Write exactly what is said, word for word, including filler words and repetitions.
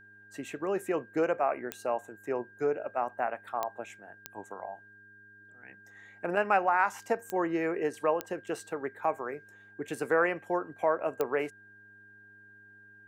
So you should really feel good about yourself and feel good about that accomplishment overall. All right. And then my last tip for you is relative just to recovery, which is a very important part of the race.